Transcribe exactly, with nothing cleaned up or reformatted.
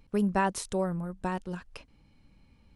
bring bad storm or bad luck.